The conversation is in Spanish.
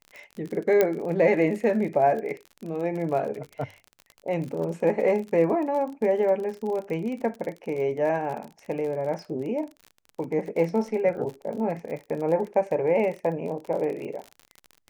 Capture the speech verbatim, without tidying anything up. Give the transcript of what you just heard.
Yo creo que la herencia de mi padre, no de mi madre. Entonces, este, bueno, fui a llevarle su botellita para que ella celebrara su día, porque es- eso sí le gusta, ¿no? Es- este, no le gusta cerveza ni otra bebida.